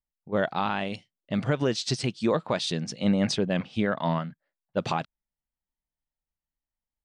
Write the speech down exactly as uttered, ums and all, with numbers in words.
where I am privileged to take your questions and answer them here on the podcast.